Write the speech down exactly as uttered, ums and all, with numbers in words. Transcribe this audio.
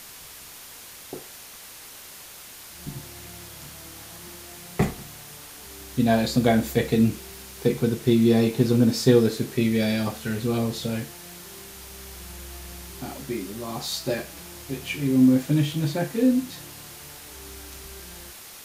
You know, it's not going thick and thick with the P V A because I'm going to seal this with P V A after as well, so that'll be the last step, literally when we're finished in a second.